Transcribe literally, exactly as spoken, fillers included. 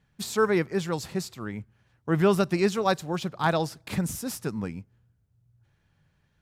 survey of Israel's history reveals that the Israelites worshipped idols consistently